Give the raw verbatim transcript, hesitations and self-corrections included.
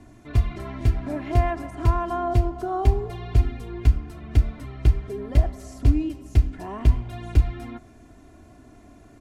Her hair is hollow gold, her lips sweet surprise.